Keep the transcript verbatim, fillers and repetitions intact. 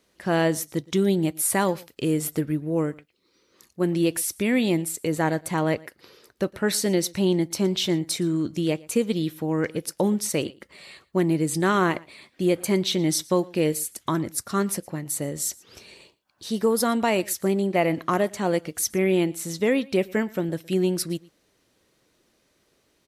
because the doing itself is the reward. When the experience is autotelic, the person is paying attention to the activity for its own sake. When it is not, the attention is focused on its consequences. He goes on by explaining that an autotelic experience is very different from the feelings we